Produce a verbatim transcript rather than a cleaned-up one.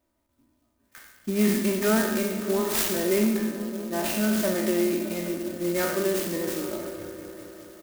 He is interred in Fort Snelling National Cemetery in Minneapolis, Minnesota.